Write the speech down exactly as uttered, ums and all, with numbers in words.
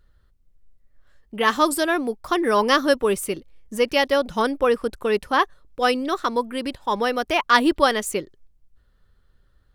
গ্ৰাহকজনৰ মুখখন ৰঙা হৈ পৰিছিল যেতিয়া তেওঁ ধন পৰিশোধ কৰি থোৱা পণ্য সামগ্ৰীবিধ সময়মতে আহি পোৱা নাছিল।